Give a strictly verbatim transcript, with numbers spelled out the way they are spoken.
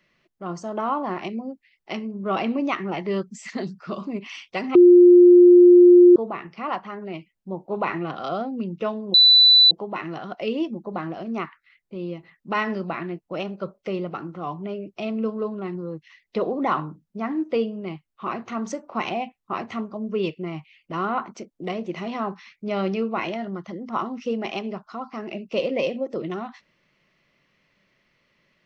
Rồi sau đó là em mới em rồi em mới nhận lại được của người, chẳng hạn cô bạn khá là thân nè, một cô bạn là ở miền Trung, một cô bạn là ở Ý, một cô bạn là ở Nhật. Thì ba người bạn này của em cực kỳ là bận rộn, nên em luôn luôn là người chủ động nhắn tin nè, hỏi thăm sức khỏe, hỏi thăm công việc nè. Đó, đấy chị thấy không, nhờ như vậy á, mà thỉnh thoảng khi mà em gặp khó khăn em kể lể với tụi nó,